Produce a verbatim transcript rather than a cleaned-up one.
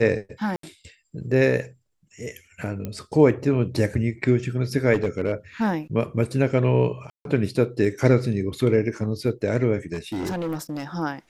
て、はい。で、えあの、こうは言っても弱肉強食の世界だから、はい。ま、街中の後にしたってカラスに襲われる可能性だってあるわけだし、ありますね。はい。